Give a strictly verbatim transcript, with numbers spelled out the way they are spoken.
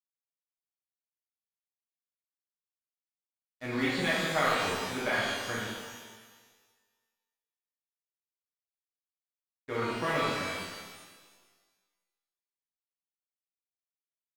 And reconnect the power cord to the back of the printer. Go to the front of the printer.